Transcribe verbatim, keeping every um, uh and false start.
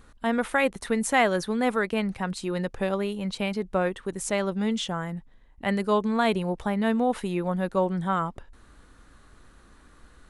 I am afraid the twin sailors will never again come to you in the pearly, enchanted boat with a sail of moonshine, and the golden lady will play no more for you on her golden harp.